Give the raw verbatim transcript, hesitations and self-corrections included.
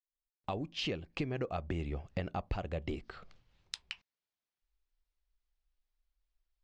Auchiel kimedo abiriyo en apar gadek.